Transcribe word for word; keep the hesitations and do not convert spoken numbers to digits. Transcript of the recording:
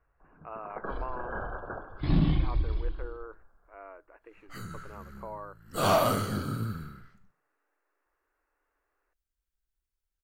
Uh, her mom out there with her. Uh, I think she was just flipping out of the car.